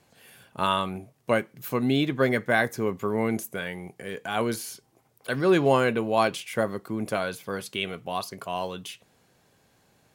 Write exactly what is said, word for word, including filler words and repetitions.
Um, but for me to bring it back to a Bruins thing, it, I was, I really wanted to watch Trevor Kuntar's first game at Boston College.